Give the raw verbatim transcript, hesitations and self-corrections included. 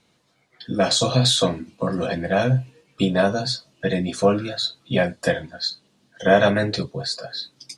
Las hojas son, por lo general, pinnadas, perennifolias y alternas, raramente opuestas.